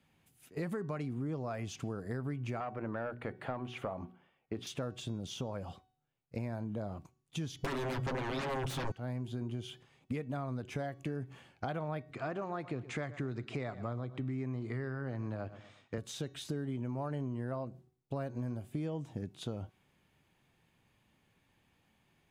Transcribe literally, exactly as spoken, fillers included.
If everybody realized where every job in America comes from, it starts in the soil. And uh, just getting up in the morning sometimes and just getting out on the tractor. I don't like I don't like a tractor with a cab. I like to be in the air, and uh, at six thirty in the morning and you're out planting in the field. It's uh,